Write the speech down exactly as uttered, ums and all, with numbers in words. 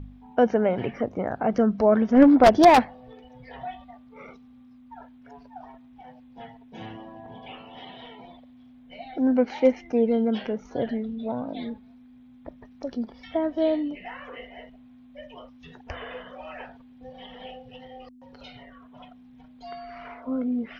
ultimately because, you know, I don't bother them, but yeah. Number fifty to number thirty-one. thirty-seven. forty-five.